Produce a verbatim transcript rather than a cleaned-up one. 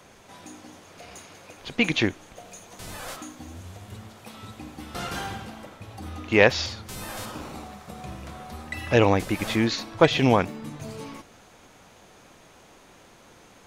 It's a Pikachu. Yes. I don't like Pikachus. Question one.